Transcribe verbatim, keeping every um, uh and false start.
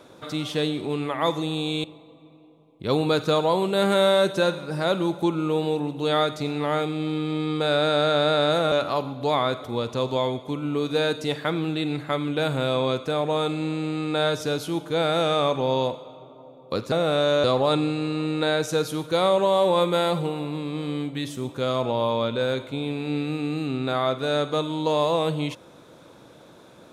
شيء عظيم يوم ترونها تذهل كل مرضعة عما أرضعت وتضع كل ذات حمل حملها وترى الناس سكارى وترى الناس سكارى وما هم بسكارى ولكن عذاب الله